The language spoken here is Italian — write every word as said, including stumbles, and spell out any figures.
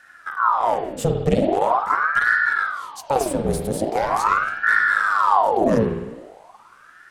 Sorprende. Spesso questo si causa.